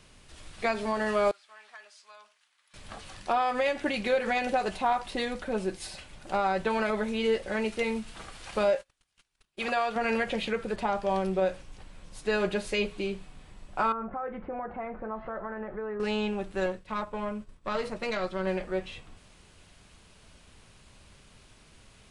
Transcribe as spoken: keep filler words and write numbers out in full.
You guys were wondering why I was running kind of slow. Uh, ran pretty good. I ran without the top too, because it's I uh, don't want to overheat it or anything. But even though I was running rich, I should have put the top on. But still, just safety. Um, probably do two more tanks, and I'll start running it really lean with the top on. Well, at least I think I was running it rich.